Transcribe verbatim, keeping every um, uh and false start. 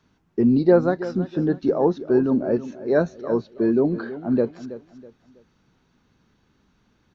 In Niedersachsen findet die Ausbildung als Erstausbildung an der